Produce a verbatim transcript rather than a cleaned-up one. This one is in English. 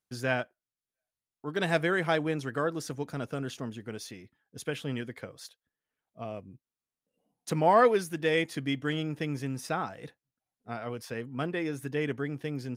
is that we're going to have very high winds regardless of what kind of thunderstorms you're going to see, especially near the coast. Um, tomorrow is the day to be bringing things inside. Uh, I would say Monday is the day to bring things